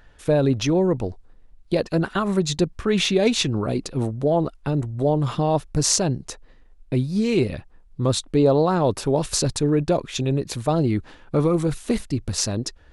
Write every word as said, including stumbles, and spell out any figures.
fairly durable, yet an average depreciation rate of one and one half percent a year must be allowed to offset a reduction in its value of over fifty percent